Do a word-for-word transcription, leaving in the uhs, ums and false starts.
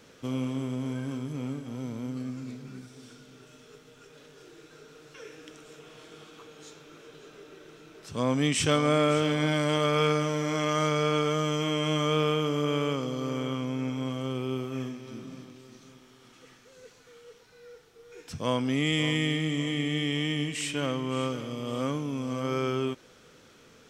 تا می شود تا می شود